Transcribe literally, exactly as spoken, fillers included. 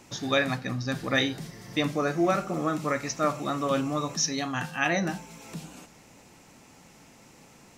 jugar en la que nos dé por ahí tiempo de jugar. Como ven, por aquí estaba jugando el modo que se llama Arena.